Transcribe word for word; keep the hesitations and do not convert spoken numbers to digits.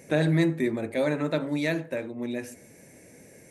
Totalmente, marcaba una nota muy alta, como en las